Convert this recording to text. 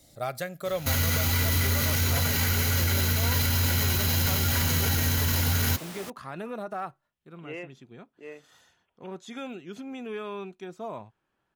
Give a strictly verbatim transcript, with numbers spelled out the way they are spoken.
ରାଜାଙ୍କର ମନୋବାଞ୍ଛା ପୂରଣ 공개도 가능은 하다 이런 예. 말씀이시고요. 예. 어, 지금 유승민 의원께서